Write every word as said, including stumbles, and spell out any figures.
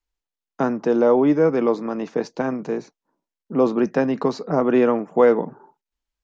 Ante la huida de los manifestantes, los británicos abrieron fuego.